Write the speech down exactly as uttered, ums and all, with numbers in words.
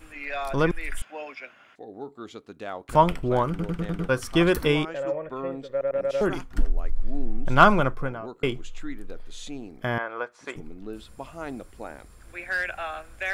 The, uh, Let in the explosion. For workers at the Dow Funk one. Let's give it a thirty. Like wounds, and now I'm gonna print out eight. Was treated at the scene. And let's see. This woman lives behind the plant. We heard a very